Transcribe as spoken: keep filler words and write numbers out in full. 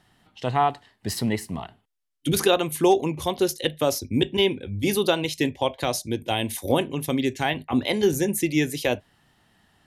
Statt hart, bis zum nächsten Mal. Du bist gerade im Flow und konntest etwas mitnehmen. Wieso dann nicht den Podcast mit deinen Freunden und Familie teilen? Am Ende sind sie dir sicher